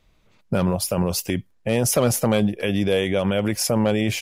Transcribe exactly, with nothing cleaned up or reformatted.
Nem rossz, nem rossz tipp. Én szemeztem egy, egy ideig a Mavericks-emmel is,